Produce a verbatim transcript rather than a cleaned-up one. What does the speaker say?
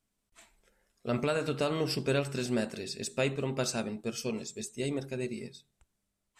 L'amplada total no supera els tres metres, espai per on passaven persones, bestiar i mercaderies.